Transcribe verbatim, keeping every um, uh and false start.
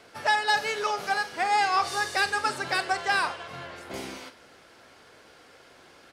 ในเวลานี้ลูกกำลังเทออกด้วยการนมัสการพระเจ้า